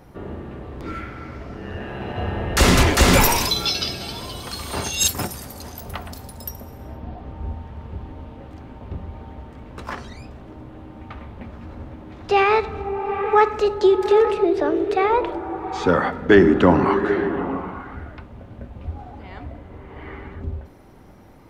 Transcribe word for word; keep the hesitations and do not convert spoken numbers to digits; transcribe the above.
Dad, what did you do to them, Dad? Sarah, baby, don't look.